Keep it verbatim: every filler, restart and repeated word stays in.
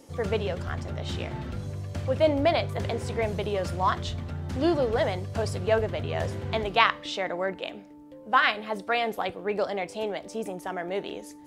for video content this year. Within minutes of Instagram Video's launch, Lululemon posted yoga videos, and The Gap shared a word game. Vine has brands like Regal Entertainment teasing summer movies,